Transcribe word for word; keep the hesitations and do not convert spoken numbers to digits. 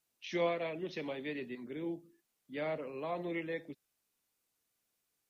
cioara nu se mai vede din grâu, iar lanurile cu